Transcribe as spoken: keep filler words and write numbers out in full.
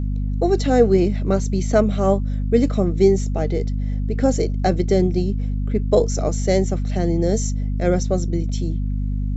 Over time, we must be somehow really convinced by it, because it evidently cripples our sense of cleanliness and responsibility.